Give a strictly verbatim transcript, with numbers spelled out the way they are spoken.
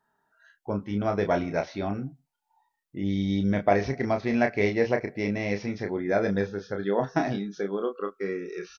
continua de validación. Y me parece que más bien la que ella es la que tiene esa inseguridad en vez de ser yo el inseguro. Creo que es